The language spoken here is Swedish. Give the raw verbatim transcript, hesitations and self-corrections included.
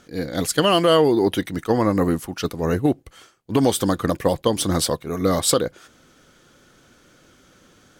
eh, älskar varandra och, och tycker mycket om varandra och vill fortsätta vara ihop. Och då måste man kunna prata om sådana här saker och lösa det.